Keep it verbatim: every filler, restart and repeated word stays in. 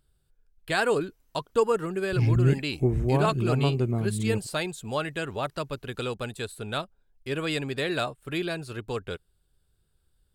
Carroll October రెండువేల మూడు నుండి ఇరాక్లోని క్రిస్టియన్ సైన్స్ మానిటర్ వార్తాపత్రికలో పనిచేస్తున్న ఇరవై ఎనిమిది ఏళ్ల ఫ్రీలాన్స్ రిపోర్టర్.